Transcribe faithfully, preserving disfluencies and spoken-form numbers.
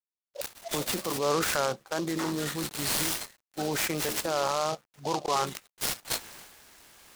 urukiko rwa Arusha kandi n'umuvugizi w'ubushinjacyaha bw'u Rwanda